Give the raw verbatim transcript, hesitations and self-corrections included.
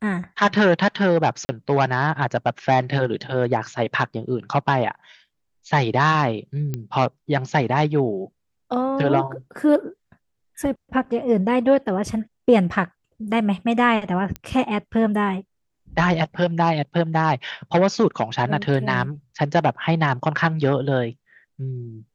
อ่ะถ้าเธอถ้าเธอแบบส่วนตัวนะอาจจะแบบแฟนเธอหรือเธออยากใส่ผักอย่างอื่นเข้าไปอ่ะใส่ได้อืมพอยังใส่ได้อยู่อ๋อเธอลองคือใส่ผักอย่างอื่นได้ด้วยแต่ว่าฉันเปลี่ยนผักได้ไหมไม่ได้แต่ว่าแค่แอดเพิ่มได้ได้แอดเพิ่มได้แอดเพิ่มได้เพราะว่าสูตรของฉันโออ่ะเธอเคน้ำฉันจะแบบให้น้ำค่อนข้างเยอะเลยอืม